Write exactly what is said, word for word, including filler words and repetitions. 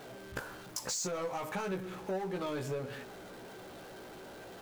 So I've kind of organised them